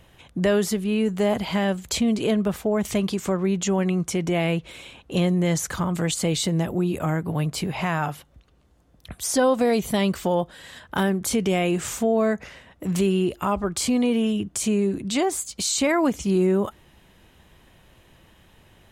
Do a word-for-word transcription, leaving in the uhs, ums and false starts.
Those of you that have tuned in before, thank you for rejoining today in this conversation that we are going to have. I'm so very thankful um, today for the opportunity to just share with you